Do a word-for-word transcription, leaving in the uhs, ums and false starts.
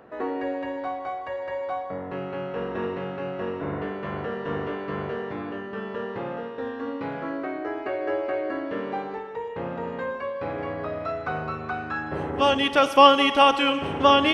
Vanitas vanitatum, vanitas